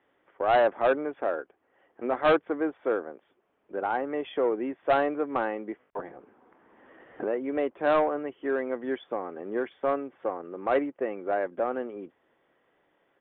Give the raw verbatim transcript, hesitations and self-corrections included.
For I have hardened his heart, and the hearts of his servants, that I may show these signs of mine before him, and that you may tell in the hearing of your son and your son's son the mighty things I have done in Egypt,